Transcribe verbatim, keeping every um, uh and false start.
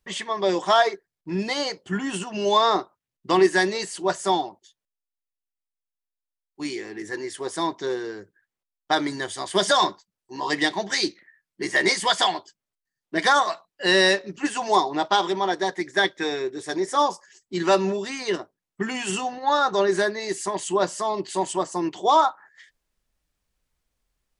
Shimon Bar Yochai, né plus ou moins dans les années soixante. Oui, euh, les années soixante, euh, pas mille neuf cent soixante, vous m'aurez bien compris, les années soixante. D'accord, euh, plus ou moins, on n'a pas vraiment la date exacte de sa naissance. Il va mourir plus ou moins dans les années cent soixante, cent soixante-trois.